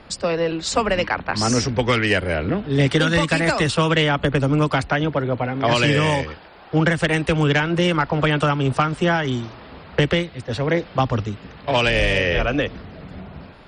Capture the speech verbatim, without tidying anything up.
esto en el sobre de cartas. Manu es un poco del Villarreal, ¿no? Le quiero un dedicar poquito. Este sobre a Pepe Domingo Castaño porque para mí Olé. ha sido un referente muy grande, me ha acompañado toda mi infancia y Pepe, este sobre va por ti. ¡Ole! Grande.